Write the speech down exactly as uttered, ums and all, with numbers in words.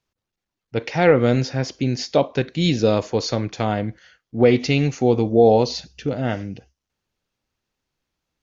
The caravans has been stopped at Giza for some time, waiting for the wars to end.